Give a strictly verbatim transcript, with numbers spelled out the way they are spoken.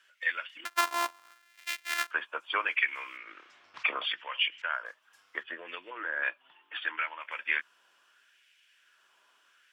è la prestazione che non, che non si può accettare. Il secondo gol è, sembrava una partita